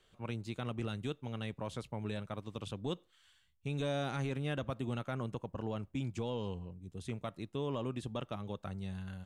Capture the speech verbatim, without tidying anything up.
merincikan lebih lanjut mengenai proses pembelian kartu tersebut hingga akhirnya dapat digunakan untuk keperluan pinjol gitu. SIM card itu lalu disebar ke anggotanya.